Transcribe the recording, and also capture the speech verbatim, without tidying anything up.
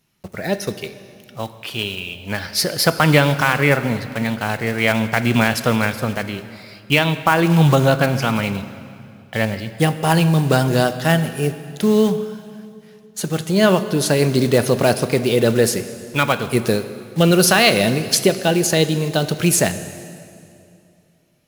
It's okay. Oke. Nah, se sepanjang karir nih, sepanjang karir yang tadi milestone-milestone tadi, yang paling membanggakan selama ini, ada nggak sih? Yang paling membanggakan itu sepertinya waktu saya menjadi developer advocate di A W S sih. Kenapa tuh? Itu. Menurut saya ya, setiap kali saya diminta untuk present,